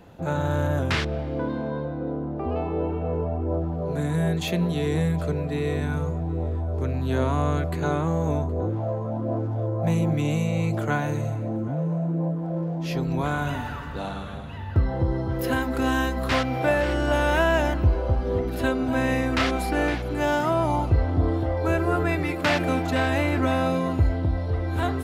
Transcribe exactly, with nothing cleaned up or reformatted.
เหมือนฉันยืนคนเดียวบนยอดเขาไม่มีใครช่างว่างเปล่าท่ามกลางคนเป็นล้านทำไมรู้สึกเหงาเหมือนว่าไม่มีใครเข้าใจเรา